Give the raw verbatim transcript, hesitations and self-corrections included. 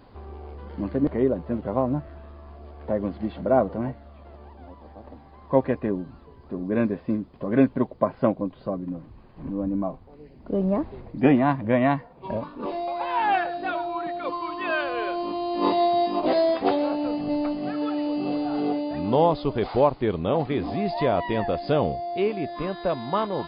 Não tem medo de cair lá de cima do cavalo, né? Pega uns bichos bravos também. Qual que é teu, teu grande, assim, tua grande preocupação quando tu sobe no, no animal? Ganhar. Ganhar, ganhar. É. Nosso repórter não resiste à tentação. Ele tenta manobrar